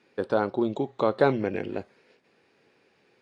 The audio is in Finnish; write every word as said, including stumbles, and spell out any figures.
Vetään kuin kukkaa kämmenellä.